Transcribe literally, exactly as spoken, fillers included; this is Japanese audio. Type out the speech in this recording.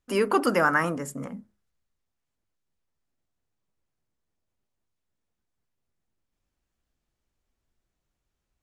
ていうことではないんですね。